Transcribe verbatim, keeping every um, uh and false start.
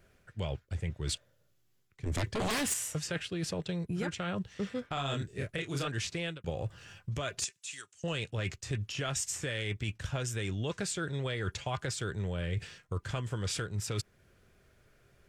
well, I think was convicted yes. of sexually assaulting yep. her child. Mm-hmm. Um, it, it was understandable. But to your point, like to just say because they look a certain way or talk a certain way or come from a certain social